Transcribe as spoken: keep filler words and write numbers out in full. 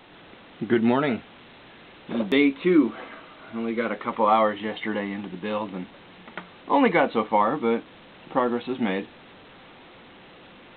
Good morning. Day two. I only got a couple hours yesterday into the build and only got so far, but progress is made.